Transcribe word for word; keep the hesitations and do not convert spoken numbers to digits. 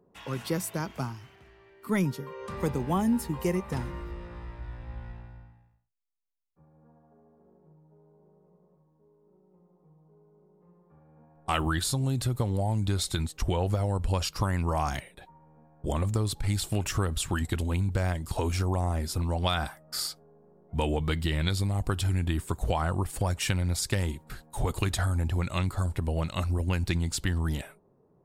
or just stop by. Grainger, for the ones who get it done. I recently took a long-distance twelve hour plus train ride. One of those peaceful trips where you could lean back, close your eyes, and relax. But what began as an opportunity for quiet reflection and escape quickly turned into an uncomfortable and unrelenting experience.